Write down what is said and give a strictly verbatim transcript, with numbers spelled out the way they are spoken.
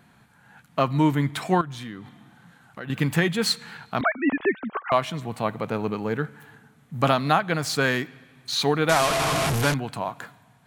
of moving towards you. Are you contagious? I might need to take some precautions. We'll talk about that a little bit later. But I'm not going to say, sort it out, then we'll talk.